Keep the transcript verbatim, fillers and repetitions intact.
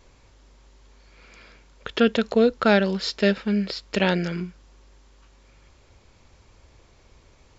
кто такой карл стефан странном